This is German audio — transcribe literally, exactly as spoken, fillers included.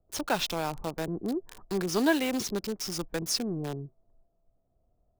Zuckersteuer verwenden, um gesunde Lebensmittel zu subventionieren.